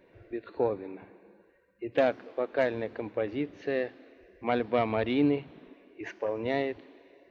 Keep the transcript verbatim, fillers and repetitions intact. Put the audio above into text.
Бетховена. Итак, вокальная композиция «Мольба Марины» исполняет